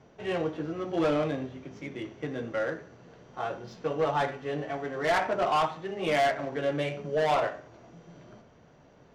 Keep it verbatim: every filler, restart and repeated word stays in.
which is in the balloon, and as you can see, the Hindenburg. Uh, this is filled with hydrogen, and we're going to react with the oxygen in the air, and we're going to make water.